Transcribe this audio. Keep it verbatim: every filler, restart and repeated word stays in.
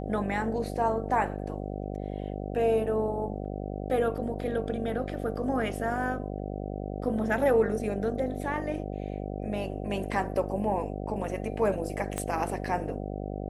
no me han gustado tanto, pero, pero como que lo primero que fue como esa, como esa revolución donde él sale, me, me encantó como, como ese tipo de música que estaba sacando.